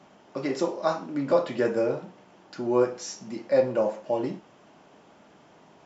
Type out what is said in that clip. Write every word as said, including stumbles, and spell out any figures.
Okay, so uh, we got together towards the end of poly.